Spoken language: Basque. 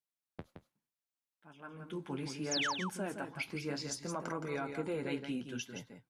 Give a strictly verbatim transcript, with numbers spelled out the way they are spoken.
Parlamentu, polizia, hezkuntza eta justizia sistema propioak ere eraiki dituzte.